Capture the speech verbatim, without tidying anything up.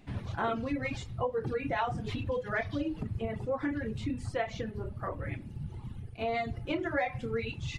Um, we reached over three thousand people directly in four hundred two sessions of programming. And indirect reach